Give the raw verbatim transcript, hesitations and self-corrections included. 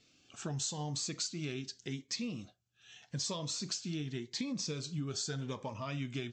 from Psalm sixty-eight eighteen. And Psalm sixty-eight eighteen says, you ascended up on high, you gave